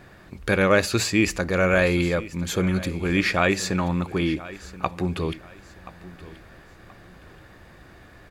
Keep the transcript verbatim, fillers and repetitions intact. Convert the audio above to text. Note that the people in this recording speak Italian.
Per il resto sì, staggererei eh, i suoi minuti con quelli di Shai, se non quei appunto